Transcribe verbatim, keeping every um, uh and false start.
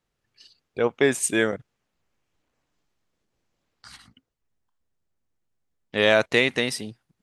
Até o P C, mano. É, tem, tem sim.